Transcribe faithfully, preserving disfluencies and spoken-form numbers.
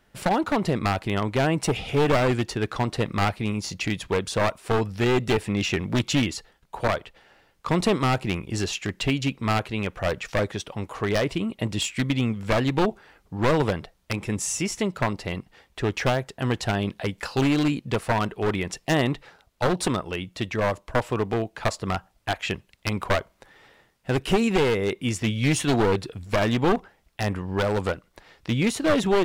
Find Content Marketing. I'm going to head over to the Content Marketing Institute's website for their definition, which is, quote, content marketing is a strategic marketing approach focused on creating and distributing valuable, relevant, and consistent content to attract and retain a clearly defined audience and ultimately to drive profitable customer action, end quote. Now the key there is the use of the words valuable and relevant. The use of those